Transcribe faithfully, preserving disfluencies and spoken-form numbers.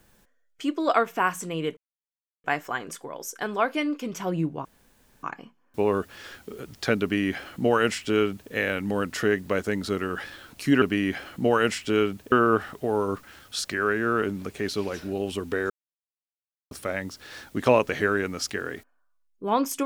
People are fascinated by flying squirrels, and Larkin can tell you why. People are, uh, tend to be more interested and more intrigued by things that are cuter, to be more interested or, or scarier in the case of like wolves or bears with fangs. We call it the hairy and the scary. Long story